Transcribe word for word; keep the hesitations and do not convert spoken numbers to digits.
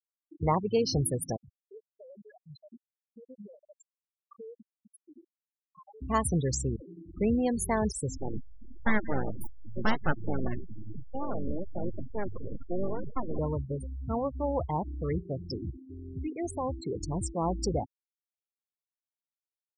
Navigation system. Passenger seat. Premium sound system. Backup camera. Of this powerful F three fifty. Treat yourself to a test drive today.